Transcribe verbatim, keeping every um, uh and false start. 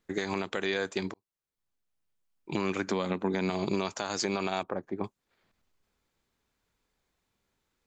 que es una pérdida de tiempo, un ritual, porque no, no estás haciendo nada práctico.